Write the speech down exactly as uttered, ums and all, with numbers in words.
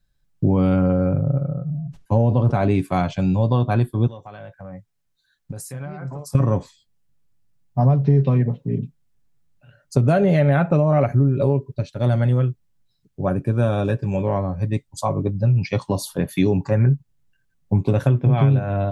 و فهو ضغط عليه، فعشان هو ضغط عليه فبيضغط علي انا كمان. بس يعني انا طيب قعدت هو اتصرف. عملت ايه؟ طيب احكي لي. صدقني يعني قعدت ادور على حلول. الاول كنت هشتغلها مانيوال، وبعد كده لقيت الموضوع هيدك وصعب جدا، مش هيخلص في, في يوم كامل. قمت دخلت بقى انتوا على